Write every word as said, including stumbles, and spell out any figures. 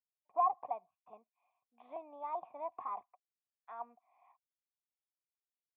Gyda'r plentyn, driniaeth yn y parc am